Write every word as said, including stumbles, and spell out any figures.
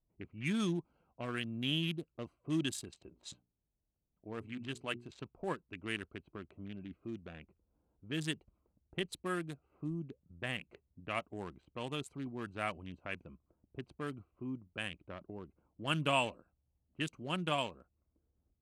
If you are in need of food assistance, or if you'd just like to support the Greater Pittsburgh Community Food Bank, visit pittsburgh food bank dot org. Spell those three words out when you type them. pittsburgh food bank dot org. One dollar. Just one dollar